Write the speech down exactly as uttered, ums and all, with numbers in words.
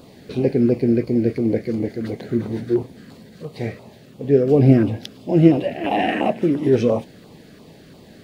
Licking, licking, licking, licking, licking, licking, licking. Okay, I'll do that one hand. One hand. Ah, pull your ears off.